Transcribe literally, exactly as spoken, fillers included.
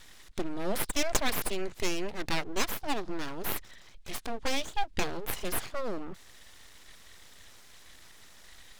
The most interesting thing about this little mouse is the way he builds his home.